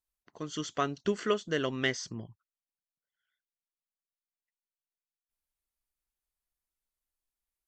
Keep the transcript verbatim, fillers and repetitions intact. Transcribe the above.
con sus pantuflos de lo mesmo.